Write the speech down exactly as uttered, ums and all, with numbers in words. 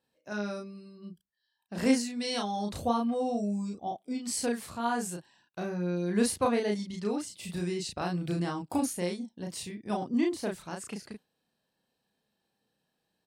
euh, résumer en trois mots ou en une seule phrase euh, le sport et la libido, si tu devais, je sais pas, nous donner un conseil là-dessus, en une seule phrase, qu'est-ce que